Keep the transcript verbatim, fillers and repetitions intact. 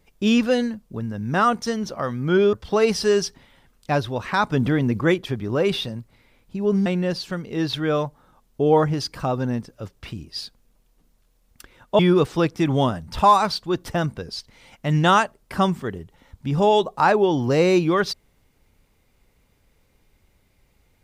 Even when the mountains are moved places, as will happen during the Great Tribulation, he will kindness from Israel or his covenant of peace. O you afflicted one, tossed with tempest, and not comforted, behold, I will lay your